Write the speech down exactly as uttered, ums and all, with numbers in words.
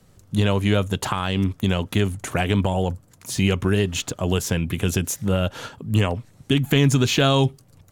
you know, if you have the time, you know, give Dragon Ball Z Abridged a listen, because it's the, you know, big fans of the show.